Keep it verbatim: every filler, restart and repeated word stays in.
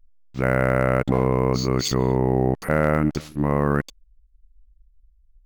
That was a show, and smart.